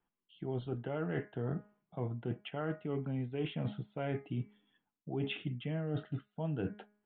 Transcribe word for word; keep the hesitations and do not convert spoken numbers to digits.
He was a director of the charity organization Society, which he generously funded.